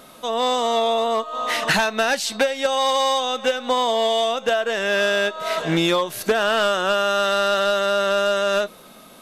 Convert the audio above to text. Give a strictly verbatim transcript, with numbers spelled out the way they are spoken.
همش به یاد مادرت میافتم.